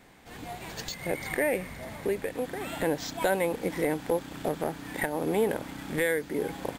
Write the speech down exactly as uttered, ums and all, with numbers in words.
That's gray, flea bitten gray. And a stunning example of a palomino. Very beautiful.